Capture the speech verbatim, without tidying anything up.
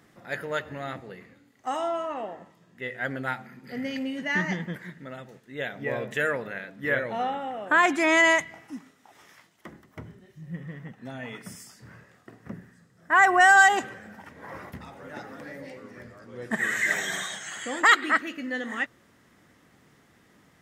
I collect Monopoly. Oh. Yeah, I'm not. And they knew that? Monopoly. Yeah, yeah. Well, Gerald had. Yeah. Gerald oh. Had. Hi, Janet. Nice. Hi, Willie. Don't you be taking none of my...